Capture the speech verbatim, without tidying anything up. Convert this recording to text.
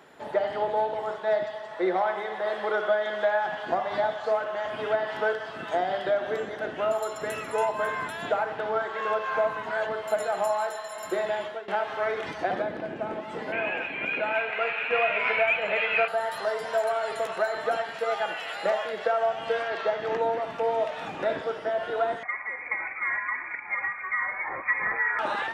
Daniel Lawler was next. Behind him then would have been uh, on the outside Matthew Ashford, and uh, with him as well was Ben Crawford. Starting to work into it, stopping now was Peter Hyde. Then Ashley Humphrey, and back to Charles Hill. So let's do it. He's about to head into the back, leading away from Brad James second. Matthew Sell on third, Daniel Lawler fourth. Next was Matthew Ashford.